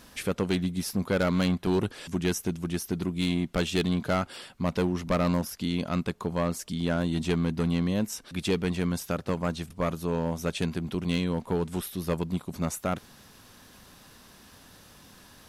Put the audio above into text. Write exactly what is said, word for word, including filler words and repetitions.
Światowej Ligi Snookera Main Tour dwudziestego do dwudziestego drugiego października. Mateusz Baranowski, Antek Kowalski i ja jedziemy do Niemiec, gdzie będziemy startować w bardzo zaciętym turnieju, około dwustu zawodników na start.